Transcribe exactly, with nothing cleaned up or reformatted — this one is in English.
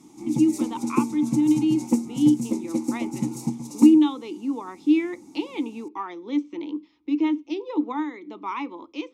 Thank you for the opportunity to be in your presence. We know that you are here and you are listening, because in your word, the Bible, it